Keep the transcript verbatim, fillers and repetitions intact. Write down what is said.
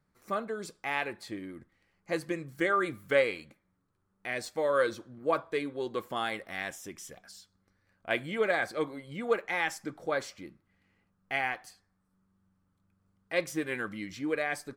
Thunder's attitude has been very vague as far as what they will define as success. Like you would ask, oh, you would ask the question at exit interviews. You would ask the